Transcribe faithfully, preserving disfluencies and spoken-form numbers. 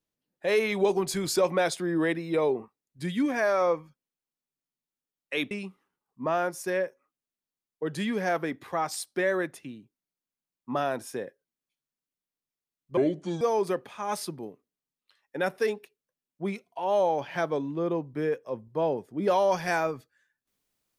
Hey, welcome to Self Mastery Radio. Do you have a mindset or do you have a prosperity mindset? Both of those are possible. And I think we all have a little bit of both. We all have